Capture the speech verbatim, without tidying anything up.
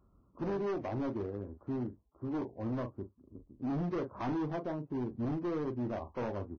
그리고 만약에 그 그거 얼마 그 임대 간이 화장실 임대비가 아까워가지고